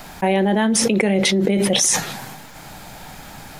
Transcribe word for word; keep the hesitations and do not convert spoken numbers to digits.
Bryan Adams y Gretchen Peters.